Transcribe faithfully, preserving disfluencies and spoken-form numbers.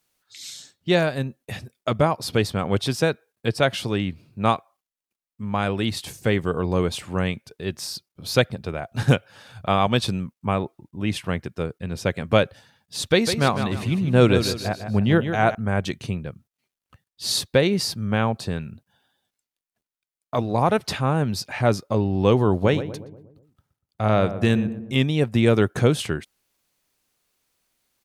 Yeah, and about Space Mountain, which is that it's actually not my least favorite or lowest ranked. It's second to that. uh, I'll mention my least ranked at the in a second. But Space, Space Mountain, Mountain, if you, if you notice, notice at, at, when you're, you're at, at Magic Kingdom, Space Mountain a lot of times has a lower weight uh, uh, than any of the other coasters.